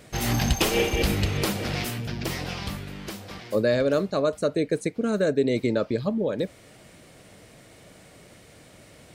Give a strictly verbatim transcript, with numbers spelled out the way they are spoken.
හොඳයි එහෙනම් තවත් සතියක සිකුරාදා දිනයකින් අපි හමුවන්නේ